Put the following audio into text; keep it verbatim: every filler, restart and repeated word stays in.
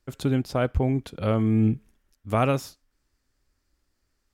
zu dem Zeitpunkt. Ähm, war das